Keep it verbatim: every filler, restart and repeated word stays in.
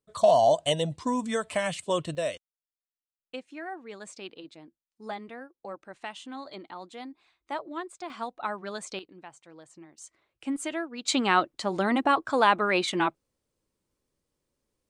Call and improve your cash flow today. If you're a real estate agent, lender, or professional in Elgin that wants to help our real estate investor listeners, consider reaching out to learn about collaboration opportunities.